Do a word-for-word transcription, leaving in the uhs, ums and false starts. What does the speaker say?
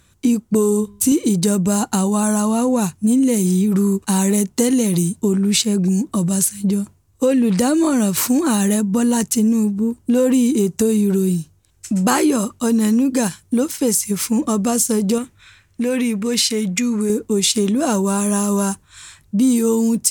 Ipò tí ìjọba àwa-arawa wà nílẹ̀ yìí ru ààrẹ tẹ́lẹ̀rí Olúṣẹ́gun Ọbásanjọ́. Olùdámọ̀ràn fún Ààrẹ Bọ́lá Tinubu lórí ètò ìròyìn, Báyọ̀ Ọ̀nànúgà ló fèsì fún Ọbásanjọ́ lórí bó ṣe júwe òṣèlú àwa-arawa bí ohun tí